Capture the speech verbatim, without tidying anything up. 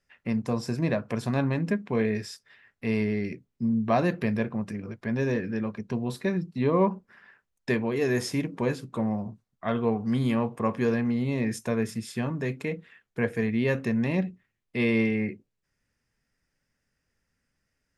Entonces, mira, personalmente, pues eh, va a depender, como te digo, depende de, de lo que tú busques. Yo te voy a decir, pues, como algo mío, propio de mí, esta decisión de que preferiría tener eh,